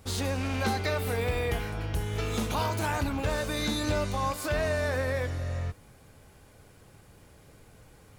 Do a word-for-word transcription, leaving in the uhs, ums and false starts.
J'm'imagine à café, en train de me réveiller le passé.